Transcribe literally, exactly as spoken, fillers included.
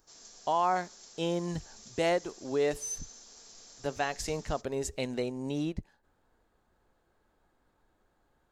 are in bed with the vaccine companies, and they need